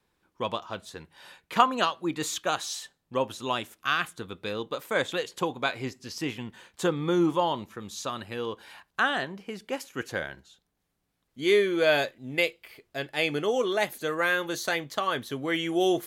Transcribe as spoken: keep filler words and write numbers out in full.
Robert Hudson. Coming up, we discuss Rob's life after the bill, but first let's talk about his decision to move on from Sun Hill and his guest returns. You, uh, Nick and Eamon all left around the same time, so were you all